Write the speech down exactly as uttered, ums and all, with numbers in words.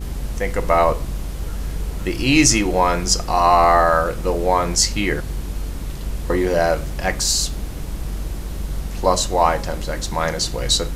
think about the easy ones are the ones here, where you have x plus y times x minus y. So